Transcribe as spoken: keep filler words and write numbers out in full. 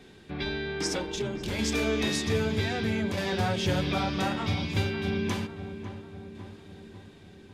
Such a gangster, you still hear me when I shut my mouth.